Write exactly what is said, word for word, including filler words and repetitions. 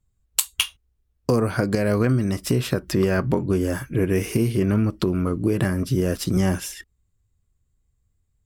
Oruhagara rw'eminekye eshatu ya bogoya ruri haihi n'omutumba gw'erangi ya kinyaatsi.